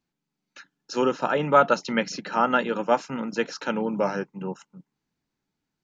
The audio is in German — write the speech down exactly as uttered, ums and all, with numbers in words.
Es wurde vereinbart, dass die Mexikaner ihre Waffen und sechs Kanonen behalten durften.